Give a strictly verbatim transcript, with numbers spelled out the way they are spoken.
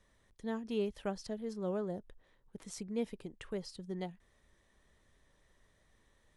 Thénardier thrust out his lower lip with a significant twist of the neck.